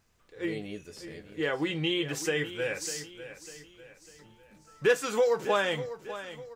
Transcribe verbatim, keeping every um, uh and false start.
We need to save this. Yeah, we need yeah, to we save need this. To save this. This is what we're playing.